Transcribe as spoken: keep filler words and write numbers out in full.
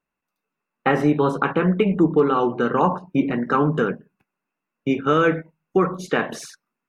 As he was attempting to pull out the rock he encountered, he heard footsteps.